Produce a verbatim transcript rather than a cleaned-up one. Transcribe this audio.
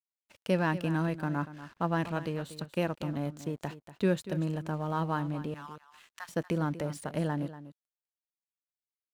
keväänkin aikana Avainradiossa kertoneet siitä työstä, millä tavalla avainmedia on tässä tilanteessa elänyt.